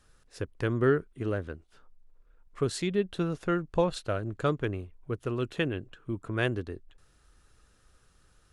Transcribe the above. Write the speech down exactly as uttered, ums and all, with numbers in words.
September eleventh. Proceeded to the third posta in company with the lieutenant who commanded it.